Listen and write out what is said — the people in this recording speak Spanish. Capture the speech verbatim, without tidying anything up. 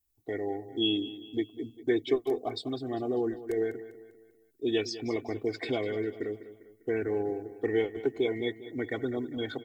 pero y de de hecho, hace una semana la volví a ver, y ya es como la cuarta vez que la veo, yo creo. Pero pero fíjate que a mí me me queda pensando me deja